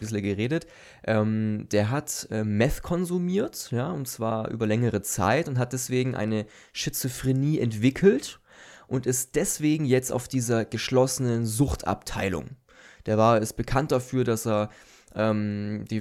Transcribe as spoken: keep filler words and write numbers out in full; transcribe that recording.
bisschen geredet, ähm, der hat äh, Meth konsumiert, ja, und zwar über längere Zeit und hat deswegen eine Schizophrenie entwickelt und ist deswegen jetzt auf dieser geschlossenen Suchtabteilung. Der war, ist bekannt dafür, dass er ähm, die